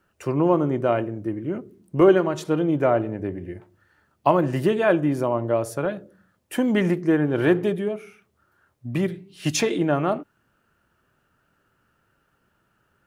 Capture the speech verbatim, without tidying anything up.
Turnuvanın idealini de biliyor. Böyle maçların idealini de biliyor. Ama lige geldiği zaman Galatasaray tüm bildiklerini reddediyor. Bir hiçe inanan